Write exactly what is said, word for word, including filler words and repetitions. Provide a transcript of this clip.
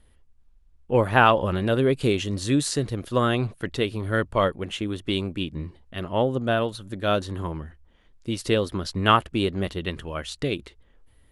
Or how, on another occasion, Zeus sent him flying for taking her part when she was being beaten, and all the battles of the gods in Homer. These tales must not be admitted into our state.